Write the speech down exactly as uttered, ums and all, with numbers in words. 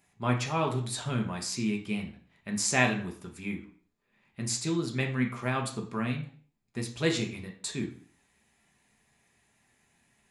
My childhood's home I see again, and sadden with the view. And still as memory crowds the brain, there's pleasure in it too.